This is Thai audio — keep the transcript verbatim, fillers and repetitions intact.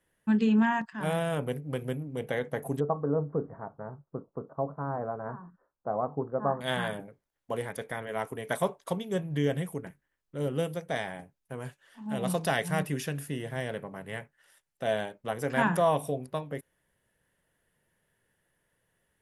มันดีมากค่ะอ่าเหมือนเหมือนเหมือนเหมือนแต่แต่คุณจะต้องไปเริ่มฝึกหัดนะฝึกฝึกเข้าค่ายแล้วนะค่ะแต่ว่าคุณก็ต้องอ่าค่ะค่ะบริหารจัดการเวลาคุณเองแต่เขาเขามีเงินเดือนให้คุณอ่ะเออเริ่มตั้งแต่ใช่ไหมอ๋อเออแล้วเขาจ่ายค่าทิวชั่นฟรีให้อะไรประมาณเนี้ยแต่หลังจากนั้นก็ค่ะคงต้องไป